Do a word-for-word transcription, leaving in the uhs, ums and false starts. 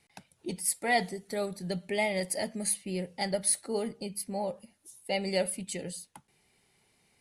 It spread throughout the planet's atmosphere and obscured its more familiar features.